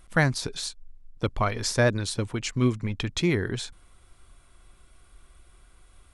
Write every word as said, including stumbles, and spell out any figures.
Francis, the pious sadness of which moved me to tears,